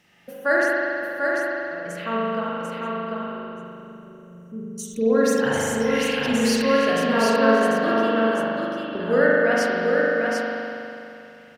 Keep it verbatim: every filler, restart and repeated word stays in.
First, first is how God is how God restores us. He restores us. He restores us. Looking on us. Looking. The word rest. Word rest.